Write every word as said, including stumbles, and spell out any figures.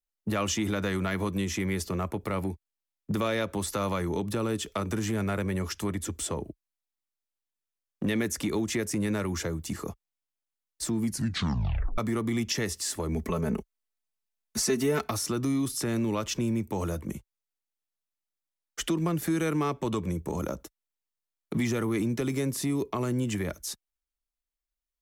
Ďalší hľadajú najvhodnejšie miesto na popravu, dvaja postávajú obďaleč a držia na remeňoch štvoricu psov. Nemeckí ovčiaci nenarúšajú ticho. Sú vycvičení, aby robili česť svojmu plemenu. Sedia a sledujú scénu lačnými pohľadmi. Šturmannführer má podobný pohľad. Vyžaruje inteligenciu, ale nič viac.